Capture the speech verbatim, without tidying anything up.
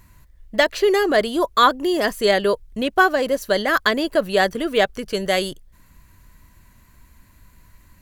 దక్షిణ మరియు ఆగ్నేయాసియాలో Nipah virus వల్ల అనేక వ్యాధులు వ్యాప్తి చెందాయి.